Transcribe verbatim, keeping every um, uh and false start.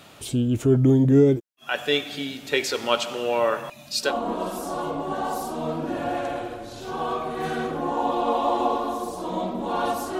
See if you're doing good. I think he takes a much more step.